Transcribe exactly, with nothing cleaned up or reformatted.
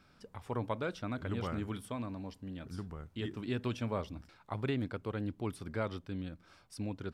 А форма подачи, она, конечно, любая. Эволюционно она может меняться. Любая. И, и... Это, и это очень важно. А время, которое они пользуются гаджетами, смотрят